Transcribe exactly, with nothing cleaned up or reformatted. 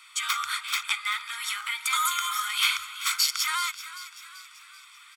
And I know you're a dirty boy.